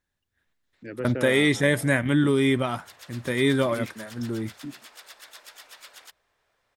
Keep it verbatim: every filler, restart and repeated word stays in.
يا فانت باشا. ايه شايف نعمل له ايه بقى؟ انت ايه رأيك نعمل له ايه؟